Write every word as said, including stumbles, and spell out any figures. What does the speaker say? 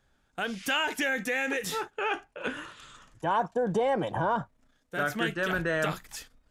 I'm Doctor, damn it! Doctor, damn it, huh? That's Doctor my Dammit. Duct.